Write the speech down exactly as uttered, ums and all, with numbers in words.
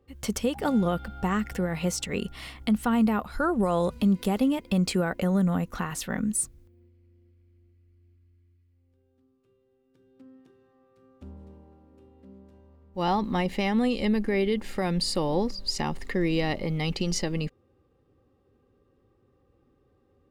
to take a look back through our history and find out her role in getting it into our Illinois classrooms. Well, my family immigrated from Seoul, South Korea in nineteen seventy-four.